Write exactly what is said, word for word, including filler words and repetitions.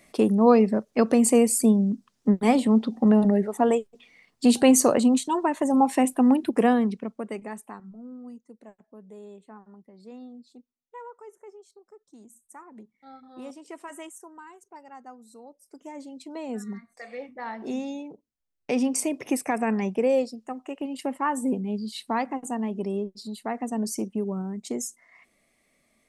fiquei noiva, eu pensei assim, né, junto com o meu noivo, eu falei, a gente pensou, a gente não vai fazer uma festa muito grande para poder gastar muito, para poder chamar muita gente. É uma coisa que a gente nunca quis, sabe? E a Aham. gente ia fazer isso mais para agradar os outros do que a gente mesmo. Isso é verdade. E a gente sempre quis casar na igreja, então o que que a gente vai fazer, né? A gente vai casar na igreja, a gente vai casar no civil antes.